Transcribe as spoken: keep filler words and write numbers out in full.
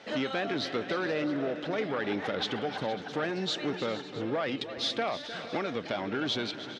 The event is the third annual playwriting festival called Friends with the Right Stuff. One of the founders is